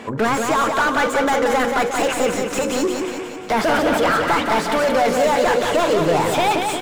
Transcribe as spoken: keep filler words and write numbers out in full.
Du hast ja auch damals immer gesagt, bei Sex and the City, dass das, ja, dass du in der Serie Kelly wärst.